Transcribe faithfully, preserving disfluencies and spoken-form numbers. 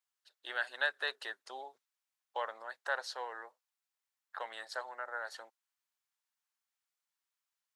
Imagínate que tú, por no estar solo, comienzas una relación